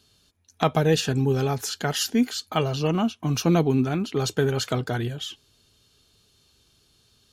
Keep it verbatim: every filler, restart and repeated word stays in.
Apareixen modelats càrstics a les zones on són abundants les pedres calcàries.